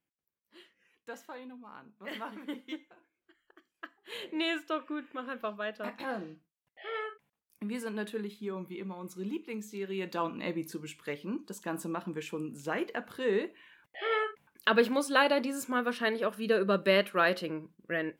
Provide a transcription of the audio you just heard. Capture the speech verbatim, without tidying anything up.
Das fange ich nochmal an. Was machen wir hier? Nee, ist doch gut. Mach einfach weiter. Wir sind natürlich hier, um wie immer unsere Lieblingsserie Downton Abbey zu besprechen. Das Ganze machen wir schon seit April. Aber ich muss leider dieses Mal wahrscheinlich auch wieder über Bad Writing ran-